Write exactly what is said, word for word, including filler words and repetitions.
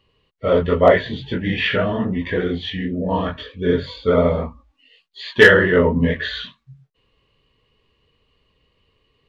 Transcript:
uh, devices to be shown because you want this uh, stereo mix